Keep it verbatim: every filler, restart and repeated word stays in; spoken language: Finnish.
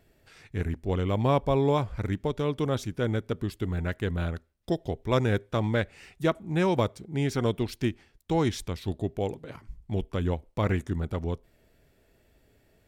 Eri puolilla maapalloa ripoteltuna siten, että pystymme näkemään koko planeettamme, ja ne ovat niin sanotusti toista sukupolvea, mutta jo parikymmentä vuotta.